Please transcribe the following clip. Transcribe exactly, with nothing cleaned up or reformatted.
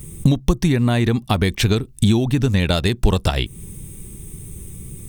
മുപ്പത്തി എണ്ണായിരം അപേക്ഷകർ യോഗ്യത നേടാതെ പുറത്തായി.